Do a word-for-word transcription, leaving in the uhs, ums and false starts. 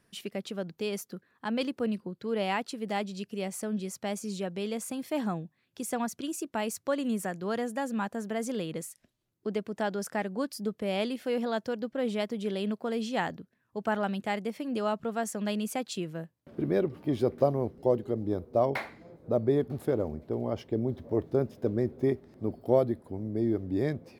Justificativa do texto, a meliponicultura é a atividade de criação de espécies de abelhas sem ferrão, que são as principais polinizadoras das matas brasileiras. O deputado Oscar Gutz, do P L, foi o relator do projeto de lei no colegiado. O parlamentar defendeu a aprovação da iniciativa. Primeiro porque já está no Código Ambiental da abelha com ferrão. Então, acho que é muito importante também ter no Código Meio Ambiente